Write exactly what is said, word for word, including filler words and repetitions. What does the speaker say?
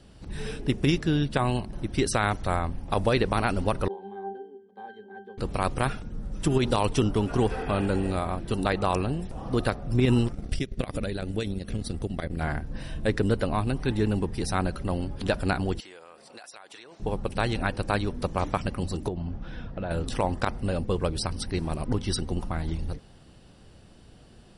ទីពីរគឺចង់ពិភាក្សាថាអ្វីដែលបានអនុវត្តកន្លងមកហ្នឹងតើយើងអាចយកទៅប្រើប្រាស់ជួយដល់ជនរងគ្រោះនិងជនដៃដល់ហ្នឹងដូចថាមានភាពប្រក្រតីឡើងវិញក្នុងសង្គមបែបណាហើយគំនិតទាំងអស់ហ្នឹងគឺយើងនឹងពិភាក្សានៅក្នុងលក្ខណៈមួយជាអ្នកស្រាវជ្រាវប៉ុន្តែយើងអាចតើយកទៅប្រើប្រាស់នៅក្នុងសង្គមដែលឆ្លងកាត់នៅអំពើប្រល័យពូជសាសន៍សង្គ្រាមបានដូចជាសង្គមខ្មែរយើង